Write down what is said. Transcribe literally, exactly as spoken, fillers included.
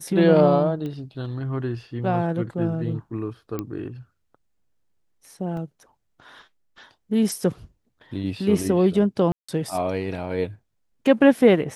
¿Sí o no? Ideales y crean mejores y más Claro, fuertes claro. vínculos, tal vez. Exacto. Listo. Listo, Listo, voy yo listo. entonces. A ver, a ver. ¿Qué prefieres?